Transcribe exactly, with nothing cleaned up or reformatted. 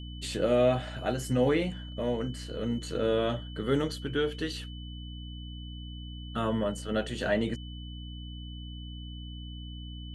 Ich, äh, alles neu äh, und, und äh, gewöhnungsbedürftig. Ähm, also natürlich einiges